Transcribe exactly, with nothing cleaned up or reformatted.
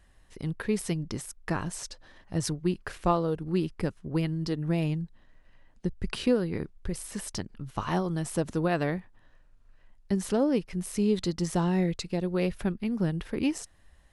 increasing disgust as week followed week of wind and rain, the peculiar, persistent vileness of the weather, and slowly conceived a desire to get away from England for East.